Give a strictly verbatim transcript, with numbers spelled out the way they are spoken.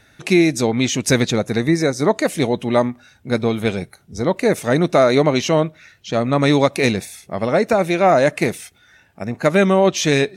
קידס או מישהו צוות של הטלוויזיה, זה לא כיף לראות אולם גדול וריק, זה לא כיף, ראינו את היום הראשון, שאמנם היו רק אלף, אבל ראית האווירה, היה כיף, אני מקווה מאוד ש...